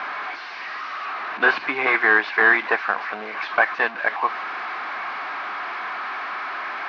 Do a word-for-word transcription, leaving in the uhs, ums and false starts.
This behavior is very different from the expected equi-